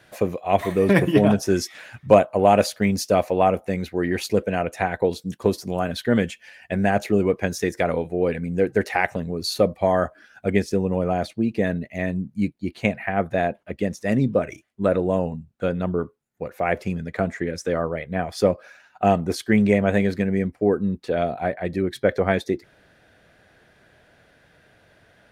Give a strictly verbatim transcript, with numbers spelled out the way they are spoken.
off of, off of those performances, yeah. but a lot of screen stuff, a lot of things where you're slipping out of tackles close to the line of scrimmage. And that's really what Penn State's got to avoid. I mean, their, their tackling was subpar against Illinois last weekend, and you, you can't have that against anybody, let alone the number, what, five team in the country as they are right now. So um, the screen game, I think, is going to be important. Uh, I, I do expect Ohio State to